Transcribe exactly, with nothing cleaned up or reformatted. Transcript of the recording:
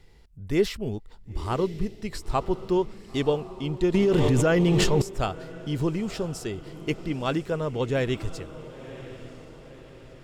দেশমুখ ভারত ভিত্তিক স্থাপত্য এবং ইন্টেরিয়র ডিজাইনিং সংস্থা ইভোলিউশনসে একটি মালিকানা বজায় রেখেছেন।